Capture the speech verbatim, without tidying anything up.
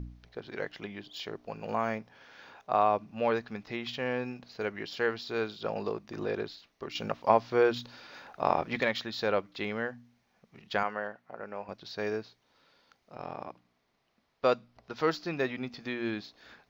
because it actually uses SharePoint Online. Uh, more documentation, set up your services, download the latest version of Office. Uh, you can actually set up Jammer, Jammer, I don't know how to say this. Uh, but the first thing that you need to do is